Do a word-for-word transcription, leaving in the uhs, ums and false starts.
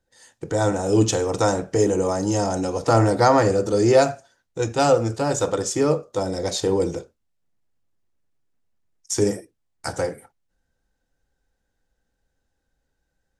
Le pegaban una ducha, le cortaban el pelo, lo bañaban, lo acostaban en una cama y el otro día, ¿dónde estaba? ¿Dónde estaba? Desapareció, estaba en la calle de vuelta. Sí, hasta que...